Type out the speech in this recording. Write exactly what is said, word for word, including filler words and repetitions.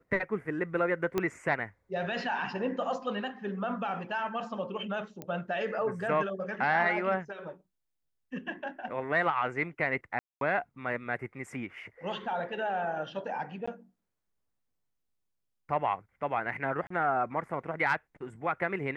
تاكل في اللب الابيض ده طول السنه. يا باشا عشان انت اصلا هناك في المنبع بتاع مرسى مطروح نفسه، فانت عيب قوي بجد لو بالظبط، ما اكلتش احلى اكل ايوه. سمك. والله العظيم كانت اجواء ما, ما تتنسيش. رحت على كده شاطئ عجيبه. طبعا طبعا، احنا رحنا مرسى مطروح دي، قعدت اسبوع كامل هناك.